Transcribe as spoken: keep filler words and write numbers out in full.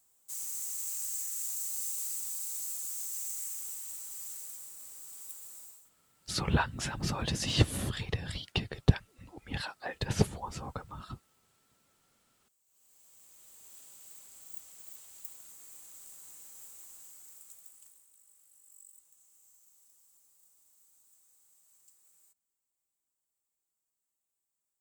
So langsam sollte sich Friederike Gedanken um ihre Altersvorsorge machen.